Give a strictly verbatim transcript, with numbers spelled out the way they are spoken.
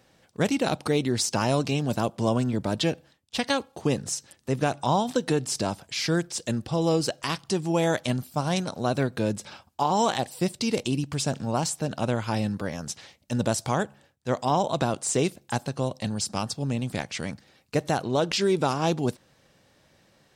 Ready to upgrade your style game without blowing your budget? Check out Quince. They've got all the good stuff, shirts and polos, activewear, and fine leather goods, all at fifty to eighty percent less than other high-end brands. And the best part? They're all about safe, ethical, and responsible manufacturing. Get that luxury vibe with...